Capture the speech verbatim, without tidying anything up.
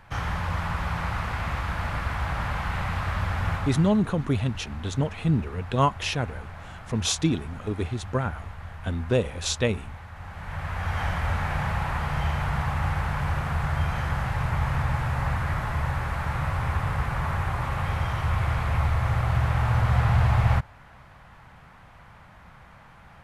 His non-comprehension does not hinder a dark shadow from stealing over his brow, and there staying.